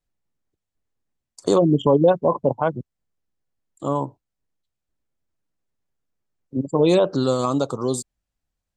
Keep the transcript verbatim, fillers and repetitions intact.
ايوه النشويات اكتر حاجه. اه النشويات اللي عندك الرز.